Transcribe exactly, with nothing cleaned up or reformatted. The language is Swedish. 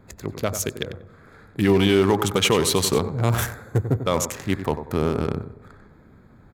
elektroklassiker. Vi gjorde ju Rockers by Choice också. Ja. Dansk hiphop.